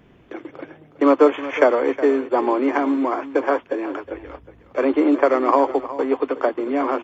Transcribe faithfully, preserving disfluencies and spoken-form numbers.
این مقدار شرایط زمانی هم مؤثر هست در این قضایا، برای اینکه این ترانه ها خب یه خود قدیمی هم هست